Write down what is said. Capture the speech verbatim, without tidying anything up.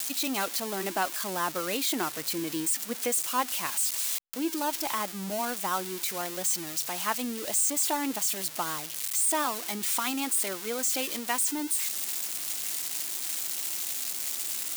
reaching out to learn about collaboration opportunities with this podcast. We'd love to add more value to our listeners by having you assist our investors buy, sell, and finance their real estate investments.